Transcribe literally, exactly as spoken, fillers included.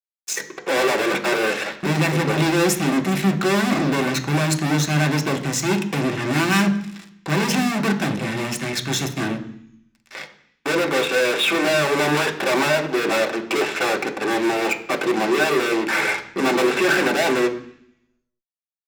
Hola, buenas tardes. Luis García Pulido es científico de la Escuela de Estudios Árabes del CSIC en Granada. ¿Cuál es la importancia de esta exposición? Bueno, pues es una, una muestra más de la riqueza que tenemos patrimonial en, en Andalucía en general.